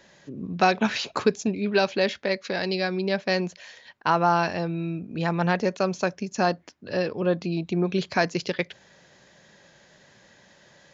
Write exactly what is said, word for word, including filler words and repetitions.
War, glaube ich, kurz 'n übler Flashback für einige Arminia-Fans. Aber, ähm, ja, man hat jetzt Samstag die Zeit, äh, oder die die Möglichkeit, sich direkt